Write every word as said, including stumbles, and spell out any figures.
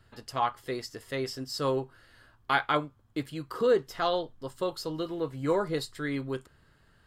to talk face to face. And so I, I if you could tell the folks a little of your history with